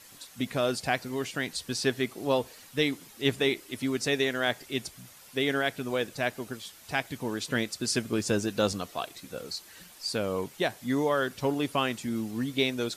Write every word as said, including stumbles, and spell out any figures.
because tactical restraint specific. Well, they if they if you would say they interact, it's they interact in the way that tactical tactical restraint specifically says it doesn't apply to those. So yeah, you are totally fine to regain those